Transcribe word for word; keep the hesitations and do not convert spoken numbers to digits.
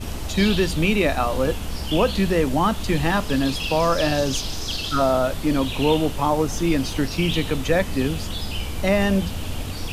to this media outlet, what do they want to happen as far as, uh, you know, global policy and strategic objectives? And